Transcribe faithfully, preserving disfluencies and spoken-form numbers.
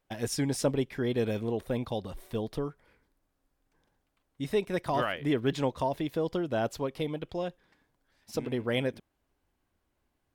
as soon as somebody created a little thing called a filter. You think the coffee, right. the original coffee filter, that's what came into play? Somebody mm. ran it.